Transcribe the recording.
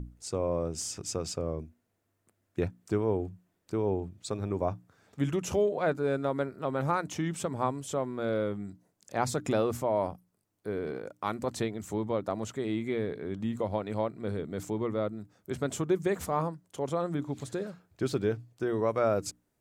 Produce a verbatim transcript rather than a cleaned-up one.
Så, så, så, så ja, det var jo, det var jo sådan, han nu var. Vil du tro, at øh, når, man, når man har en type som ham, som øh, er så glad for øh, andre ting end fodbold, der måske ikke øh, lige går hånd i hånd med, med fodboldverdenen, hvis man tog det væk fra ham, tror du så, han ville kunne præstere? Det er jo så det. Det kan jo godt være, at